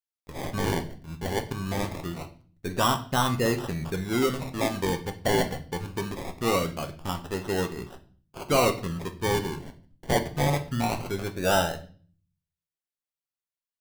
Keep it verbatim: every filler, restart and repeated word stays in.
The Gaunt Foundation demurred slumber proposal has been destroyed by the Council's orders. Skeletons of voters. Masters of the Eye.